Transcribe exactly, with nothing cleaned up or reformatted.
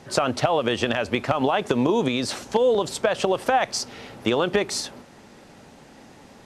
It's on television has become like the movies, full of special effects. The Olympics